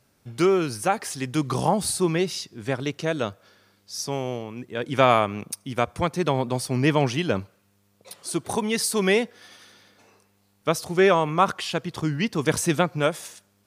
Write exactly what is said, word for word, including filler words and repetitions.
deux axes, les deux grands sommets vers lesquels son, il, va, il va pointer dans, dans son évangile. Ce premier sommet va se trouver en Marc chapitre huit au verset vingt-neuf.